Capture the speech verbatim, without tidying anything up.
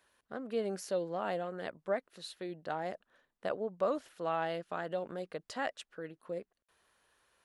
I'm getting so light on that breakfast food diet that we'll both fly if I don't make a touch pretty quick.